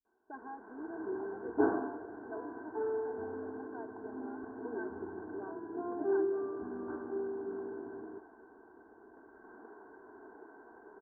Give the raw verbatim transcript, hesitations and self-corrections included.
सः दूरं